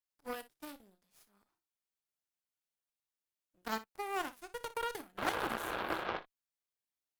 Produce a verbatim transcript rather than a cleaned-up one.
こうやっているのでしょう。学校は遊ぶところではないのですよ。